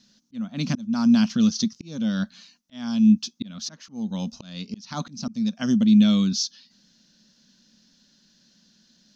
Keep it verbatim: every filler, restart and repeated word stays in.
you know, any kind of non-naturalistic theater and, you know, sexual role play is how can something that everybody knows